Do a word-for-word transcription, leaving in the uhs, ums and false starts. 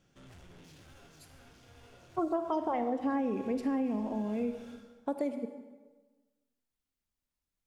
มันก็เข้าใจว่าใช่ไม่ใช่เนาะโอ้ยเข้าใจผิด